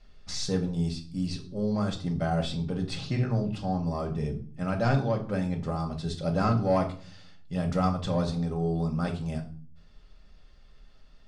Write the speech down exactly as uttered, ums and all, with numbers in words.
seven years is almost embarrassing, but it's hit an all-time low, Deb. And I don't like being a dramatist. I don't like, you know, dramatising it all and making out